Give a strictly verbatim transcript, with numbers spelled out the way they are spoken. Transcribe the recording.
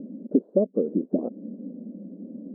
To supper, he thought.